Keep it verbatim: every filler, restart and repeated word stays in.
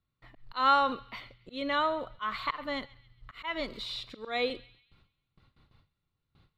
Um, you know, I haven't I haven't straight